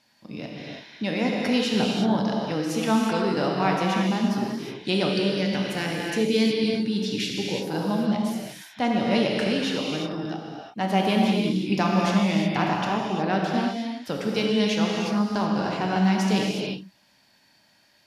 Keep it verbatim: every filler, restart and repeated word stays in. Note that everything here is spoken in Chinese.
纽约，纽约可以是冷漠的，有西装革履的华尔街上班族，也有冬夜倒在街边衣不蔽体、食不果腹的 homeless。但纽约也可以是有温度的。那在电梯里遇到陌生人，打打招呼、聊聊天，走出电梯的时候互相道个 Have a nice day。